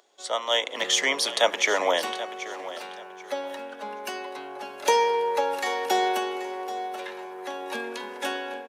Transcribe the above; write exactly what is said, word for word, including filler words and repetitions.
Sunlight in extremes of temperature and wind.